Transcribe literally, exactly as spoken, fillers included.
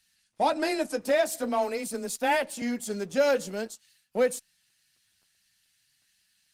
What meaneth the testimonies and the statutes and the judgments which